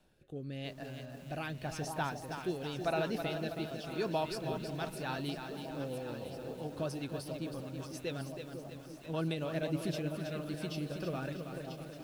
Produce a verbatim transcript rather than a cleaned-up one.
come eh, branca a sé stante. Se tu devi imparare a difenderti, facevi io box, arti marziali o, o cose di questo tipo, non esistevano, o almeno era difficile, erano difficili da trovare.